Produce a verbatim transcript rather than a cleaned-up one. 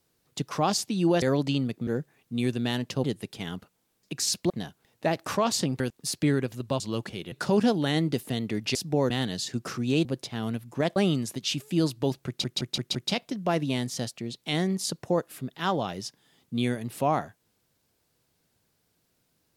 To cross the U S Geraldine McMurder near the Manitoba at the camp, explain that crossing where the Spirit of the Buffalo is located. Dakota land defender Jess Bormanis, who created a town of Gretna, claims that she feels both prote- prote- protected by the ancestors and support from allies near and far.